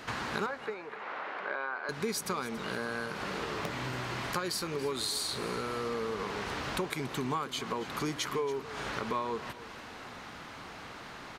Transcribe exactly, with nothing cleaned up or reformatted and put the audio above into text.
And I think uh, at this time uh, Tyson was uh, talking too much about Klitschko, about